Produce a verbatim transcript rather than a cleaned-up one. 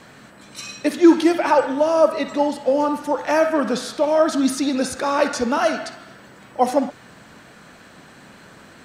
If you give out love, it goes on forever. The stars we see in the sky tonight are from